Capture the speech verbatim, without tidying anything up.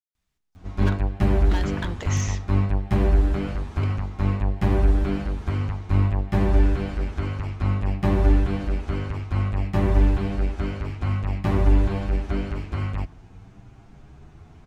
más antes.